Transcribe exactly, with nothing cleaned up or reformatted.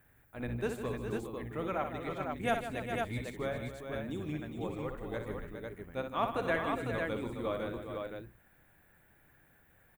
And in this workflow, in Trigger application, we have selected lead square, and new lead was our trigger event. Then after that, using the webhook U R L,